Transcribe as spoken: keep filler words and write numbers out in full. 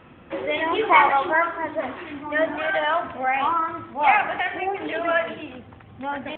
They don't fall over because no doodle. Right. Yeah, but then we can do it. No